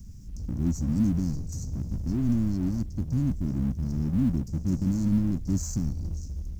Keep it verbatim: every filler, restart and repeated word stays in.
Racing any doubts that the bow and arrow lacked the penetrating power needed to take an animal of this size.